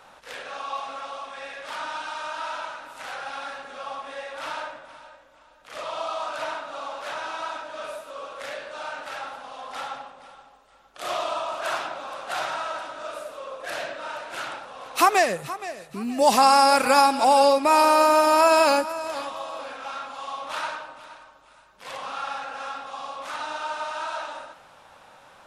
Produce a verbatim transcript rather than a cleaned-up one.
همه محرم آمد